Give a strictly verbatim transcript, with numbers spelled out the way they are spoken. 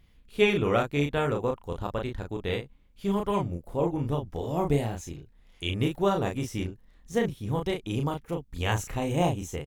সেই ল'ৰাকেইটাৰ লগত কথা পাতি থাকোঁতে সিহঁতৰ মুখৰ গোন্ধ বৰ বেয়া আছিল। এনেকুৱা লাগিছিল যেন সিহঁতে এইমাত্ৰ পিঁয়াজ খাইহে আহিছে।